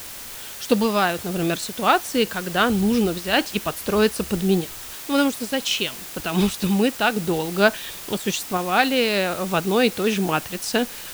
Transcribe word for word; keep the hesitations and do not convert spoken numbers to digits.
Что бывают, например, ситуации, когда нужно взять и подстроиться под меня. Ну, потому что зачем? Потому что мы так долго существовали в одной и той же матрице,